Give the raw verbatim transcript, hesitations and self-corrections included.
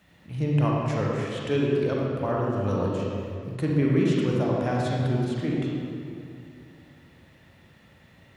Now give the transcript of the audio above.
Hintock Church stood at the upper part of the village and could be reached without passing through the street.